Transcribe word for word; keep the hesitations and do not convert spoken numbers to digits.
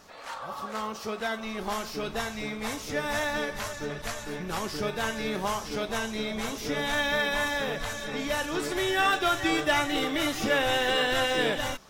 آخ ناشدنی ها شدنی میشه، ناشدنی ها شدنی میشه، یه روز میاد و دیدنی میشه.